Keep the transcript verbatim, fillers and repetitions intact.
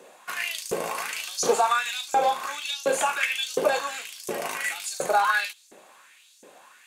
Skúsávanie na pravom prúde, ale zabereme dopredu. Stacia strana je